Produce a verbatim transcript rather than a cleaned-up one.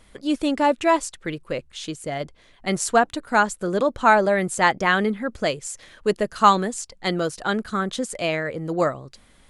"You think I've dressed pretty quick," she said, and swept across the little parlor and sat down in her place with the calmest and most unconscious air in the world.